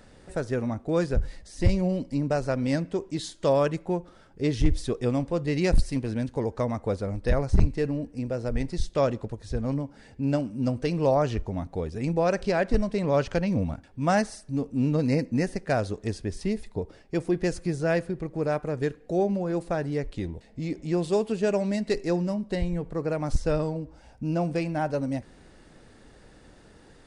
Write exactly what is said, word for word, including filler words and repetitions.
fazer uma coisa sem um embasamento histórico egípcio. Eu não poderia simplesmente colocar uma coisa na tela sem ter um embasamento histórico, porque senão não, não, não tem lógica uma coisa. Embora que arte não tem lógica nenhuma. Mas, no, no, nesse caso específico, eu fui pesquisar e fui procurar para ver como eu faria aquilo. E, e os outros, geralmente, eu não tenho programação, não vem nada na minha...